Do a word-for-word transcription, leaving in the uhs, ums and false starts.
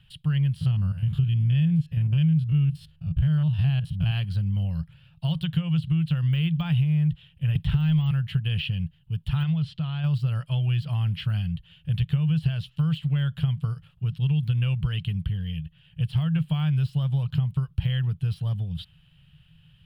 spring and summer, including men's and women's boots, apparel, hats, bags, and more. Altacovis boots are made by hand in a time-honored tradition with timeless styles that are always on trend. And Tecovas has first wear comfort with little to no break-in period. It's hard to find this level of comfort paired with this level of